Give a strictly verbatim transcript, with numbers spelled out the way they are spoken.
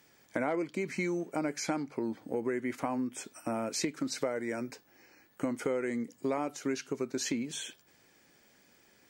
And I will give you an example of where we found a sequence variant conferring large risk of a disease.